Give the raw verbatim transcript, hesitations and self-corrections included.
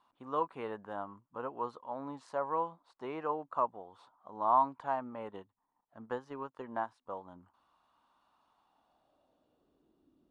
He located them, but it was only several staid old couples, a long time mated, and busy with their nest building.